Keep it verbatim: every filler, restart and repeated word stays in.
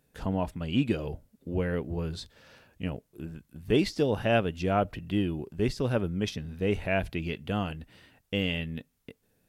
come off my ego, where it was, you know, they still have a job to do. They still have a mission they have to get done. And